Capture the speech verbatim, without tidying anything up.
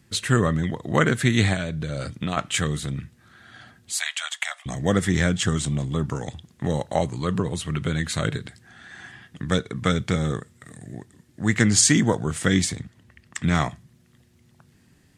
It's true. I mean, what if he had uh, not chosen, say, Judge Kavanaugh? What if he had chosen a liberal? Well, all the liberals would have been excited. But but uh, we can see what we're facing. Now,